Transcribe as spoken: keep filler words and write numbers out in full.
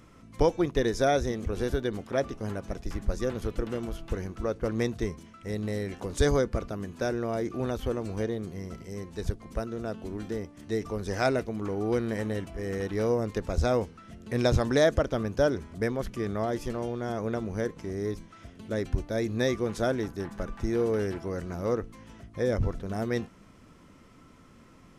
poco interesadas en procesos democráticos, en la participación. Nosotros vemos, por ejemplo, actualmente en el Consejo Departamental no hay una sola mujer en, en, en desocupando una curul de, de concejala como lo hubo en, en el periodo antepasado. En la Asamblea Departamental vemos que no hay sino una, una mujer, que es la diputada Isney González del partido del gobernador. Eh, afortunadamente